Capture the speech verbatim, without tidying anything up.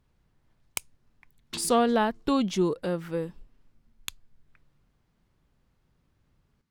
Sɔ la to dzo eve.